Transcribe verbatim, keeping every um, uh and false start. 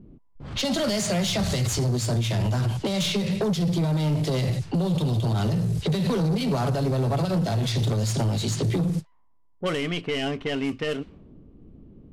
Centrodestra esce a pezzi da questa vicenda, ne esce oggettivamente molto molto male e per quello che mi riguarda a livello parlamentare il centrodestra non esiste più. Polemiche anche all'interno